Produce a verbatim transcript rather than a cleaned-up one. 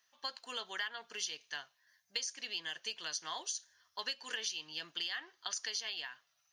pot col·laborar en el projecte, bé escrivint articles nous o bé corregint i ampliant els que ja hi ha.